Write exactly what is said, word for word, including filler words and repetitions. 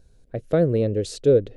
I finally understood.